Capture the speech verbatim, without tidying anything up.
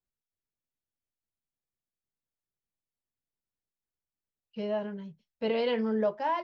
Quedaron ahí. ¿Pero era en un local?